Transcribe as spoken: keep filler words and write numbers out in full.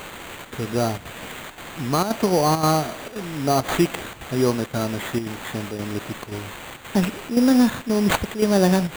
תודה. מה את רואה להעסיק היום את האנשים כשהם באים לטיפול? אז אם אנחנו מסתכלים על